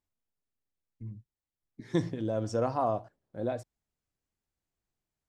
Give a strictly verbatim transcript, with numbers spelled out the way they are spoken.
لا بصراحة لا.